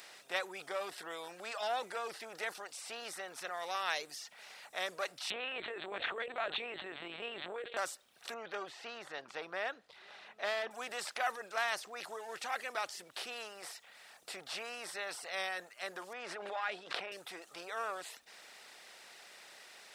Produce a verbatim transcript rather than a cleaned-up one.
that we go through. And we all go through different seasons in our lives. And but Jesus, what's great about Jesus is he's with us through those seasons. Amen? And we discovered last week, we were talking about some keys to Jesus and, and the reason why he came to the earth.